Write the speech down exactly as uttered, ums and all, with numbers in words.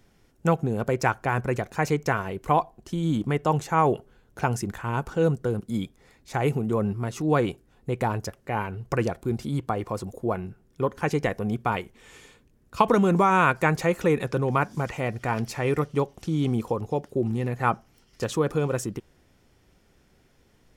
นอกเหนือไปจากการประหยัดค่าใช้จ่ายเพราะที่ไม่ต้องเช่าคลังสินค้าเพิ่มเติมอีกใช้หุ่นยนต์มาช่วยในการจัดการประหยัดพื้นที่ไปพอสมควรลดค่าใช้จ่ายตัวนี้ไปเขาประเมินว่าการใช้เครนอัตโนมัติมาแทนการใช้รถยกที่มีคนควบคุมเนี่ยนะครับจะช่วยเพิ่มประสิทธิ